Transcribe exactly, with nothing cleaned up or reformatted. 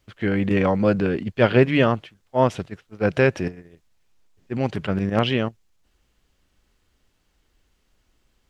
Parce qu'il est en mode euh, hyper réduit, hein. Tu le prends, ça t'explose la tête et c'est bon, t'es plein d'énergie, hein.